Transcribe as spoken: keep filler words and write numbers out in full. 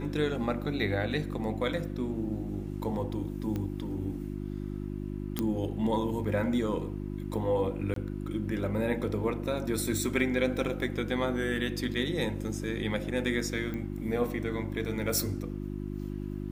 Dentro de los marcos legales, como cuál es tu como tu tu tu, tu modus operandi o como lo- de la manera en que te portas? Yo soy súper ignorante respecto a temas de derecho y leyes, entonces imagínate que soy un neófito completo en el asunto.